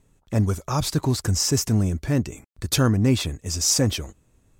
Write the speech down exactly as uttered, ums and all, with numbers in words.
And with obstacles consistently impending, determination is essential.